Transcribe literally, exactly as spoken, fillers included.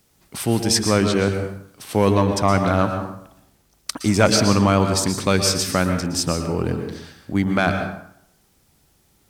full disclosure, for a long time now, he's actually one of my oldest and closest friends in snowboarding. We met